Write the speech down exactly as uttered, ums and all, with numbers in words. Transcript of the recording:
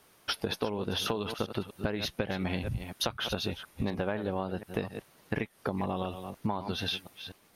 oludest soodustatud päris peremehi, sakslasi, nende väljavaadete rikkamal alal, maadluses.